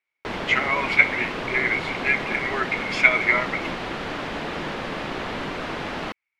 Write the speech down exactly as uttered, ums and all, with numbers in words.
Charles Henry Davis lived and worked in South Yarmouth.